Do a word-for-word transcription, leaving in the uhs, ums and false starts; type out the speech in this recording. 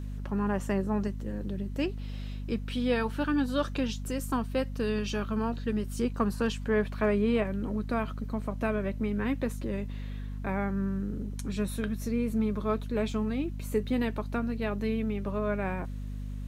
pendant la saison de, de l'été. Et puis, euh, au fur et à mesure que je tisse, en fait, euh, je remonte le métier. Comme ça, je peux travailler à une hauteur confortable avec mes mains parce que euh, je surutilise mes bras toute la journée. Puis, c'est bien important de garder mes bras à la,